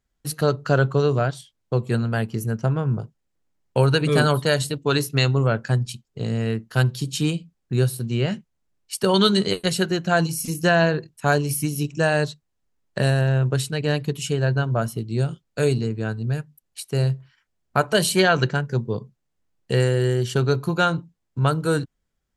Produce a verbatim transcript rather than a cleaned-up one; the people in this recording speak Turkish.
Polis ka- karakolu var Tokyo'nun merkezinde, tamam mı? Orada bir tane Evet. orta yaşlı polis memur var. Kanchi, e, Kankichi Ryosu diye. İşte onun yaşadığı talihsizler, talihsizlikler, e, başına gelen kötü şeylerden bahsediyor. Öyle bir anime. İşte hatta şey aldı kanka bu. E, Shogakukan manga